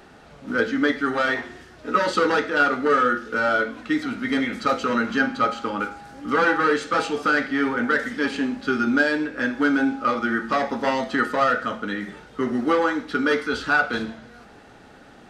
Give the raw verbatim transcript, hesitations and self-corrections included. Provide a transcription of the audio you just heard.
as you make your way. I'd also like to add a word. Uh, Keith was beginning to touch on it, and Jim touched on it. Very, very special thank you and recognition to the men and women of the Ripalpa Volunteer Fire Company who were willing to make this happen